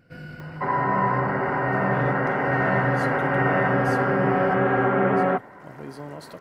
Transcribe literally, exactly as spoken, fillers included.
Talvez o nosso